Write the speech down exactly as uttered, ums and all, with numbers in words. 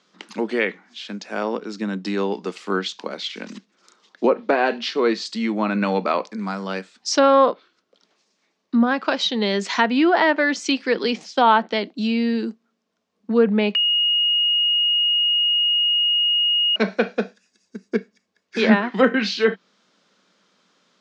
Okay, Chantel is going to deal the first question. What bad choice do you want to know about in my life? So, my question is, have you ever secretly thought that you would make... Yeah. For sure.